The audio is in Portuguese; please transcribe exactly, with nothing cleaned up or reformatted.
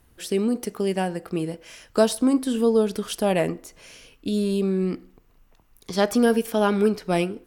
Gostei muito da qualidade da comida. Gosto muito dos valores do restaurante e já tinha ouvido falar muito bem